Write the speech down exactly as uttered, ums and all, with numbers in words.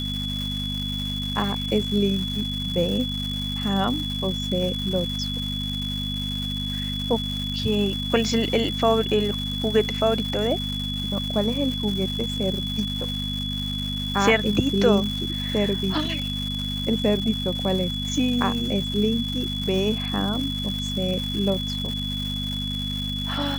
A. Slinky. B. Ham. O C. Lotso. Ok, ¿cuál es el, el, favor, el juguete favorito de? No, ¿cuál es el juguete cerdito? A. Cerdito. Slinky, cerdito. Ay. El cerdito, ¿cuál es? Sí. A. Slinky. B. Ham. O C. Lotso.